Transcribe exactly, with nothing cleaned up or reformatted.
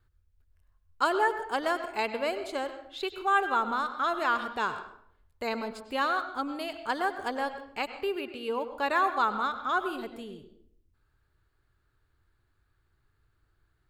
અલગ અલગ ઍડવેન્ચર શીખવાડવામાં આવ્યા હતા, તેમજ ત્યાં અમને અલગ અલગ ઍક્ટિવિટીઓ કરાવવામાં આવી હતી.